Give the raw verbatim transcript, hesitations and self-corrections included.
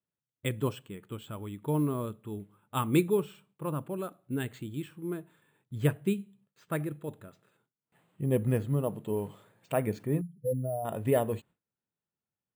εντός και εκτός εισαγωγικών του Amigos. Πρώτα απ' όλα να εξηγήσουμε γιατί Stagger Podcast. Είναι εμπνευσμένο από το Stagger Screen, ένα διαδοχικό